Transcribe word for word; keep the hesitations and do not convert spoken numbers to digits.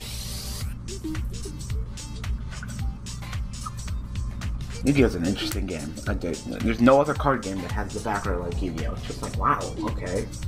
Yu-Gi-Oh! Is an interesting game. I do. There's no other card game that has the background like Yu-Gi-Oh! It's just like, wow, okay.